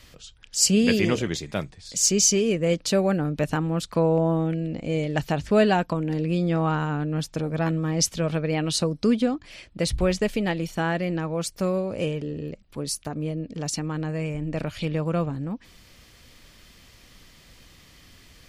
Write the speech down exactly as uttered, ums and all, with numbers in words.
Sí, vecinos y visitantes. Sí, sí. De hecho, bueno, empezamos con eh, la zarzuela, con el guiño a nuestro gran maestro Reveriano Soutullo, después de finalizar en agosto el, pues también la semana de, de Rogelio Groba, ¿no?